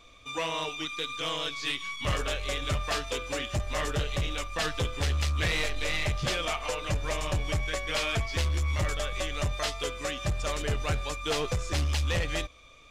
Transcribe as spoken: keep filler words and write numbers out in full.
Run with the gunji, murder in the first degree, murder in the first degree. Man, man, killer on the run with the gunji, murder in the first degree. Tommy right for the C eleven.